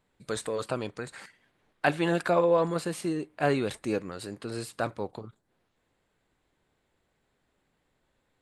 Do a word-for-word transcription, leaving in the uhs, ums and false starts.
Pues todos también, pues al fin y al cabo vamos a, si- a divertirnos, entonces tampoco.